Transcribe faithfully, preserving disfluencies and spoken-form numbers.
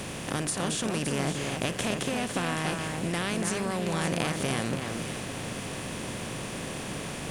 on social media at K K F I nine oh one F M.